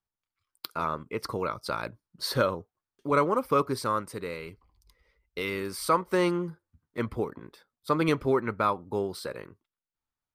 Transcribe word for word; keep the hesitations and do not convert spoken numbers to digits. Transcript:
Um, it's cold outside. So what I want to focus on today is something important, something important about goal setting.